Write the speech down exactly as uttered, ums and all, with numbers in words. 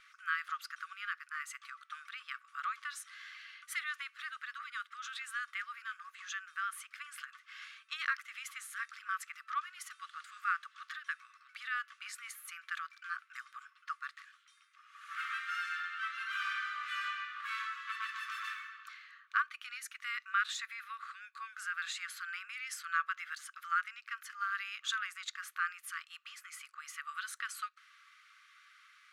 на Европската унија на петнаесети октомври, јавува Reuters, сериозни предупредувања од пожари за делови на Нов Јужен Велс и Квинсленд. И активисти за климатските промени се подготвуваат утре да го окупираат бизнис центарот на Мелбурн. Добар ден. Антикинеските маршеви во Хонг Конг завршија со немири, со напади врз владини канцеларии, железничка станица и бизниси кои се во врска со